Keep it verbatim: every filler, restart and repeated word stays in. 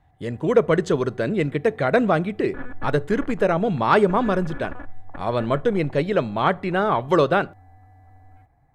என் கூட படிச்ச ஒருத்தன் என்கிட்ட கடன் வாங்கிட்டு அதை திருப்பி தராம மாயமா மறைஞ்சிட்டான். அவன் மட்டும் என் கையில மாட்டினா அவ்வளோதான்.